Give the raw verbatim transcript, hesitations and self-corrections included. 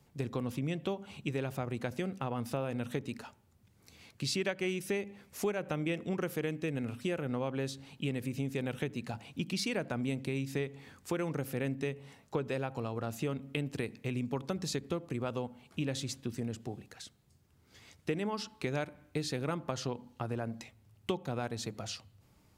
del conocimiento y de la fabricación avanzada energética. Quisiera que I C E fuera también un referente en energías renovables y en eficiencia energética, y quisiera también que I C E fuera un referente de la colaboración entre el importante sector privado y las instituciones públicas. Tenemos que dar ese gran paso adelante. Toca dar ese paso.